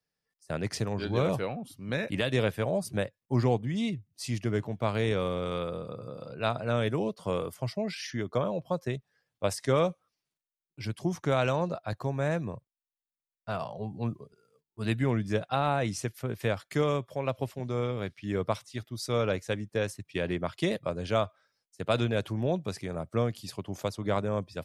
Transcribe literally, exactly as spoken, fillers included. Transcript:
C'est un excellent il joueur. A des références, mais... Il a des références, mais aujourd'hui, si je devais comparer euh, l'un et l'autre, euh, franchement, je suis quand même emprunté. Parce que je trouve que Haaland a quand même... Alors, on, on, au début, on lui disait « Ah, il sait faire que prendre la profondeur et puis euh, partir tout seul avec sa vitesse et puis aller marquer. » Ben déjà, c'est pas donné à tout le monde parce qu'il y en a plein qui se retrouvent face au gardien puis savent